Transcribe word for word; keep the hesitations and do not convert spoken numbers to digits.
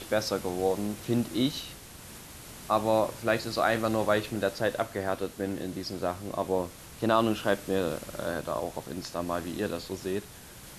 besser geworden, finde ich. Aber vielleicht ist es einfach nur, weil ich mit der Zeit abgehärtet bin in diesen Sachen. Aber keine Ahnung, schreibt mir äh, da auch auf Insta mal, wie ihr das so seht.